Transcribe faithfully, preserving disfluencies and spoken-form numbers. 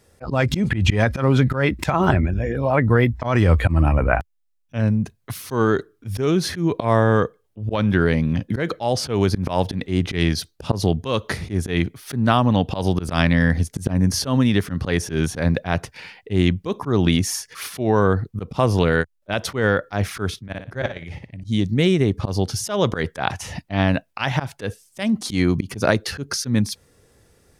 Like you, P G, I thought it was a great time and a lot of great audio coming out of that. And for those who are wondering, Greg also was involved in A J's puzzle book. He's a phenomenal puzzle designer. He's designed in so many different places. And at a book release for The Puzzler, that's where I first met Greg. And he had made a puzzle to celebrate that. And I have to thank you because I took some inspiration